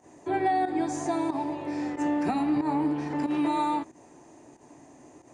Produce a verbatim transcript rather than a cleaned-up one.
I love your song, so come on, come on.